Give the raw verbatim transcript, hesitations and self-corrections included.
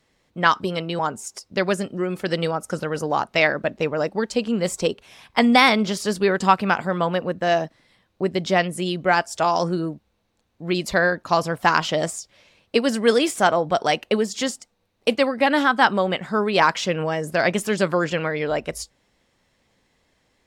not being a nuanced, there wasn't room for the nuance because there was a lot there, but they were like, we're taking this take. And then just as we were talking about her moment with the with the Gen Z Bratz doll who reads her, calls her fascist, it was really subtle, but like it was just, if they were going to have that moment, her reaction was there. I guess there's a version where you're like, it's